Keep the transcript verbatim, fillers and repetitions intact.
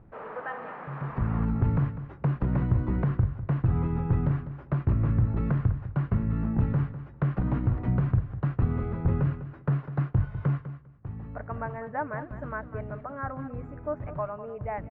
Perkembangan zaman semakin mempengaruhi siklus ekonomi dan